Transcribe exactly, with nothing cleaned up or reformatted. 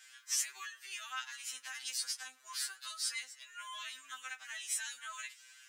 se volvió a licitar y eso está en curso, entonces no hay una obra paralizada, una obra